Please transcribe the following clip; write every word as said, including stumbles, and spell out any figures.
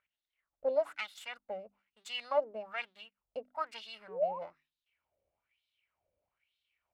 ਉਹ ਐਸ਼ਰ ਤੋਂ ਜੀਨੋ ਗੂਗਲ ਦੀ ਇੱਕੋ ਜਿਹੀ ਹੁੰਦੀ ਹੈ।